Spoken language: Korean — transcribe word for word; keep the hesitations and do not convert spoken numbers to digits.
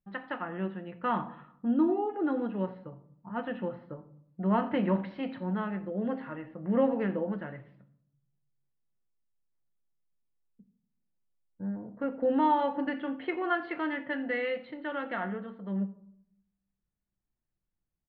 짝짝 알려주니까 너무너무 좋았어. 아주 좋았어. 너한테 역시 전화하길 너무 잘했어. 물어보길 너무 잘했어. 어, 그 고마워. 근데 좀 피곤한 시간일 텐데 친절하게 알려줘서 너무